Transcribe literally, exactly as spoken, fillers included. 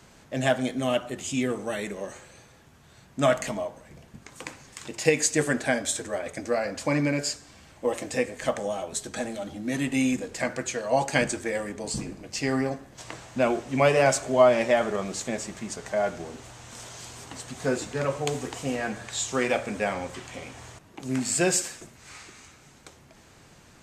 and having it not adhere right or not come out right. It takes different times to dry. It can dry in twenty minutes, or it can take a couple hours, depending on humidity, the temperature, all kinds of variables, the material. Now, you might ask why I have it on this fancy piece of cardboard. It's because you've got to hold the can straight up and down with your paint. Resist